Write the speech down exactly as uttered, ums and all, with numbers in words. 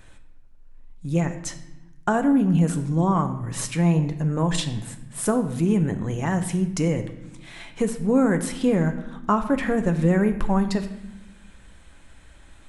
Yet, uttering his long, restrained emotions so vehemently as he did, his words here offered her the very point of